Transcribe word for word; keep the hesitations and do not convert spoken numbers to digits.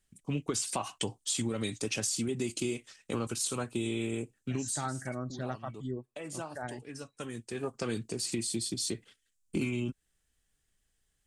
comunque sfatto, sicuramente, cioè si vede che è una persona che È non si stanca, sta non ce la fa curando. più. Ok. Esatto, esattamente, esattamente, sì, sì, sì, sì.